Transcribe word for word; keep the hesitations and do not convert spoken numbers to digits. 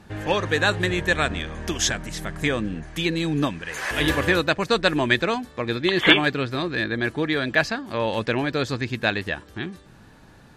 Ford Vedad Mediterráneo. Tu satisfacción tiene un nombre. Oye, por cierto, ¿te has puesto termómetro? Porque tú tienes ¿Sí? termómetros, ¿no? de, de mercurio en casa o, o termómetros estos digitales ya, ¿eh?